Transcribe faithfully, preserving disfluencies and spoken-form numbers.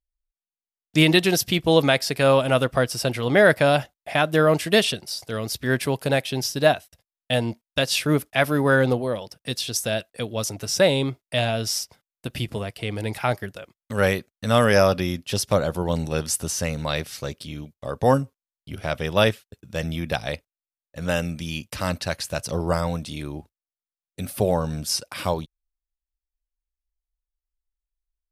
The indigenous people of Mexico and other parts of Central America had their own traditions, their own spiritual connections to death. And that's true of everywhere in the world. It's just that it wasn't the same as the people that came in and conquered them. Right. In all reality, just about everyone lives the same life. Like, you are born, you have a life, then you die. And then the context that's around you informs how